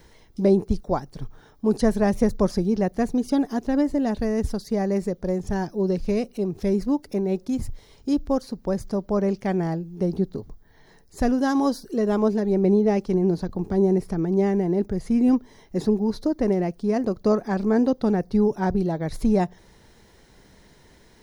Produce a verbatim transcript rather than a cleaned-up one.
veinticuatro. Muchas gracias por seguir la transmisión a través de las redes sociales de Prensa U D G en Facebook, en X y por supuesto por el canal de YouTube. Saludamos, le damos la bienvenida a quienes nos acompañan esta mañana en el Presidium. Es un gusto tener aquí al doctor Armando Tonatiuh Ávila García,